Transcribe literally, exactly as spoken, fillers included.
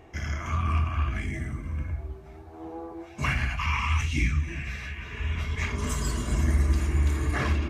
Where are you? Where are you?